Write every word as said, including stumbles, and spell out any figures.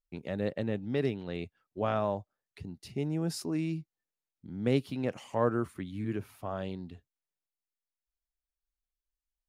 and, and admittingly, while continuously making it harder for you to find